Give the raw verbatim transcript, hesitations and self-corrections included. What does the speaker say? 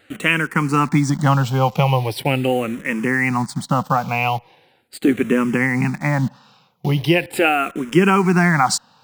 Tanner comes up. He's at Guntersville filming with Swindle and, and Darian on some stuff right now. Stupid dumb Darian. And we get uh, we get over there, and I